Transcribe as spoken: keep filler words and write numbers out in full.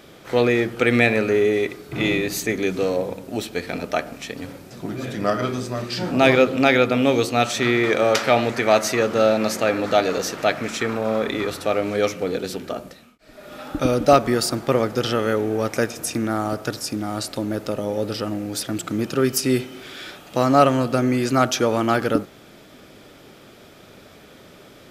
Kvali primenili i stigli do uspjeha na takmičenju. Koliko ti nagrada znači? Nagrada, nagrada mnogo znači kao motivacija da nastavimo dalje da se takmičimo i ostvarujemo još bolje rezultate. Da, bio sam prvak države u atletici na trci na sto metara održanom u Sremskoj Mitrovici. Pa naravno da mi znači ova nagrada.